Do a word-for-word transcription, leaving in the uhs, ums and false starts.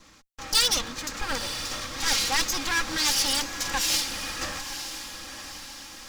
Dang it, it's recording. Alright, that's a dark match hand.